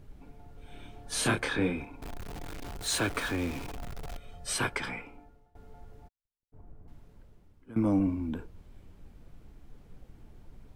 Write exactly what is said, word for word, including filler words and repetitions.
Sacré, sacré, sacré. Le monde